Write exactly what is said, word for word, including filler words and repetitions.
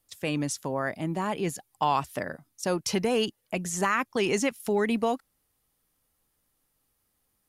famous for, and that is author. So to date, exactly, is it forty books?